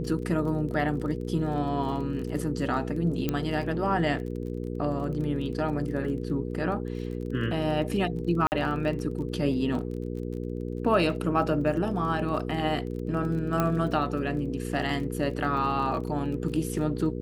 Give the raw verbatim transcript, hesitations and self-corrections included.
zucchero comunque era un pochettino um, esagerata, quindi in maniera graduale ho diminuito la quantità di zucchero mm. eh, fino ad arrivare a mezzo cucchiaino. Poi ho provato a berlo amaro e non, non ho notato grandi differenze tra con pochissimo zucchero